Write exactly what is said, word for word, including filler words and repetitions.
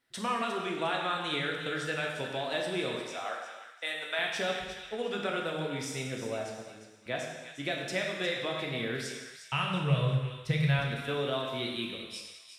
Tomorrow night we'll be live on the air, Thursday Night Football, as we always are. And the matchup, a little bit better than what we've seen here the last couple of years, I guess. You got the Tampa Bay Buccaneers on the road, taking on the Philadelphia Eagles.